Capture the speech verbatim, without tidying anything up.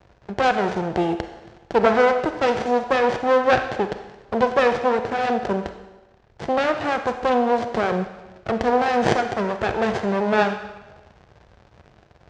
Brothers indeed, for the whole profession of those who were wretched, and of those who were triumphant, to know how the thing was done, and to learn something of that lesson in life.